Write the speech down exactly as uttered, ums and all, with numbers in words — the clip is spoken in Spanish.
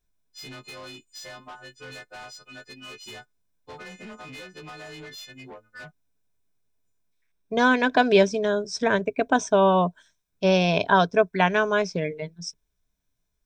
sino que hoy sean más dentro de la casa con la tecnología. ¿O crees que no cambió el tema de la diversión igual, verdad? No, no cambió, sino solamente que pasó eh, a otro plano, vamos a decirle. No sé.